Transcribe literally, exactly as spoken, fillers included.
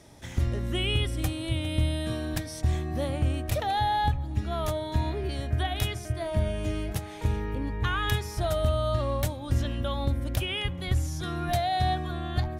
These years, they come and go, here they stay in our souls. And don't forget this forever,